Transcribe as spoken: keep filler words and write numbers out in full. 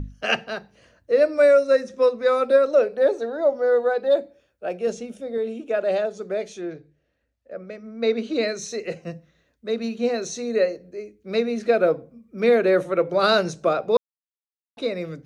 Them mirrors ain't supposed to be on there. Look, there's the real mirror right there. I guess he figured he got to have some extra. Maybe he can't see. Maybe he can't see that. Maybe he's got a mirror there for the blind spot. Boy, I can't even.